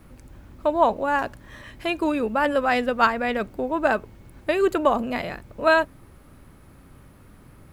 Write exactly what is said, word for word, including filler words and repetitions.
เขาบอกว่าให้กูอยู่บ้านสบายๆไปแต่กูก็แบบเฮ้ยกูจะบอกไงอะว่า